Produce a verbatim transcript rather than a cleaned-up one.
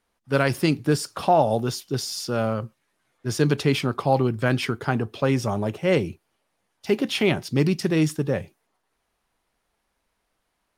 that I think this call, this this uh, this invitation or call to adventure kind of plays on. Like, hey, take a chance. Maybe today's the day.